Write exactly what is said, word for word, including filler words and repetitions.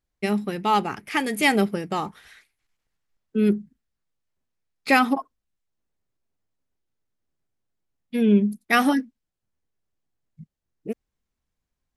些回报吧，看得见的回报。嗯，然后嗯，然后